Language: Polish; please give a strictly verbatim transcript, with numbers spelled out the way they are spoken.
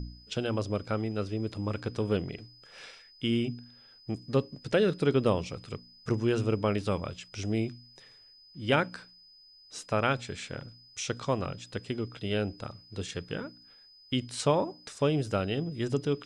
z markami, nazwijmy to marketowymi. I do, pytanie, do którego dążę, które próbuję zwerbalizować, brzmi: jak staracie się przekonać takiego klienta do siebie i co twoim zdaniem jest do tego